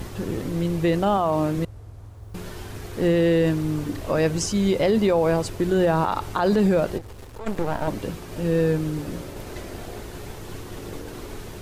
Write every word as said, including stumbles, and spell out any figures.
mine venner og mine Øhm, og jeg vil sige, at alle de år, jeg har spillet, jeg har aldrig hørt et ondt ord om det. Øhm,